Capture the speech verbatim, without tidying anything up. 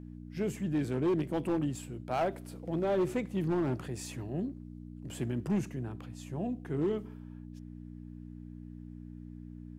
Je suis désolé, mais quand on lit ce pacte, on a effectivement l'impression, c'est même plus qu'une impression, que